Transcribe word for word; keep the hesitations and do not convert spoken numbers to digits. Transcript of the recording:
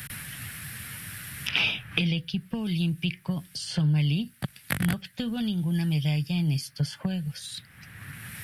El equipo olímpico somalí no obtuvo ninguna medalla en estos Juegos.